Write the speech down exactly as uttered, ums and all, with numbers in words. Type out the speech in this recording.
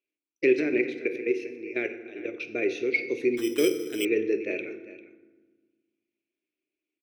Els ànecs prefereixen niar a llocs baixos o fins i tot a nivell de terra.